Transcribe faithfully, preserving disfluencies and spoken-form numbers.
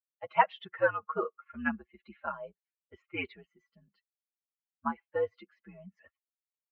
attached to Colonel Cook from number fifty-five as theatre assistant. My first experience as